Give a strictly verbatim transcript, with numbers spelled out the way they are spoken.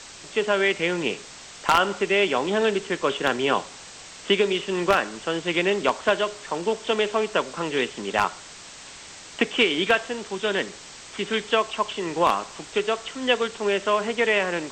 국제사회의 대응이 다음 세대에 영향을 미칠 것이라며 지금 이 순간 전 세계는 역사적 변곡점에 서 있다고 강조했습니다. 특히 이 같은 도전은 기술적 혁신과 국제적 협력을 통해서 해결해야 하는